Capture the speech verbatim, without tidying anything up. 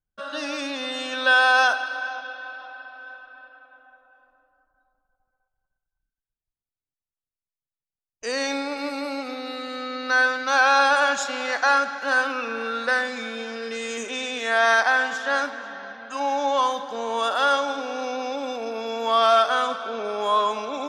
الليل هي أشد وطئا وأقوم